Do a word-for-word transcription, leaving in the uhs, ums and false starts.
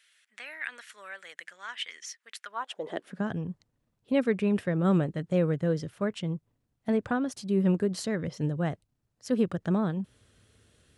There on the floor lay the galoshes, which the watchman had forgotten. He never dreamed for a moment that they were those of Fortune, and they promised to do him good service in the wet, so he put them on.